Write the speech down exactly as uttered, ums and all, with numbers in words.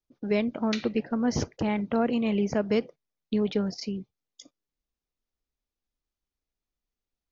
went on to become a cantor in Elizabeth, New Jersey.